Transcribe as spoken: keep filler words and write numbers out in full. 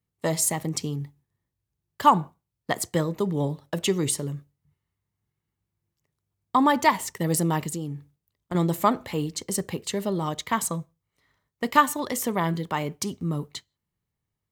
Verse seventeen. Come, let's build the wall of Jerusalem. On my desk there is a magazine, and on the front page is a picture of a large castle. The castle is surrounded by a deep moat.